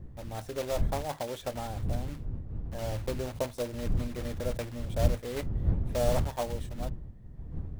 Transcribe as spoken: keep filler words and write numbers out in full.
مع سيدي الله يرحمه حوشها معاه فاهم، آه كل يوم خمسة جنيه اتنين جنيه تلاتة جنيه مش عارف ايه، فراح احوشه.